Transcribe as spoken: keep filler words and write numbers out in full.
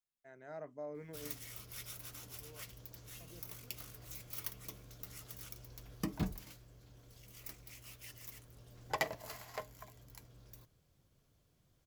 يعني اعرف بقى هو لونه ايه. هو ابيض في اسود.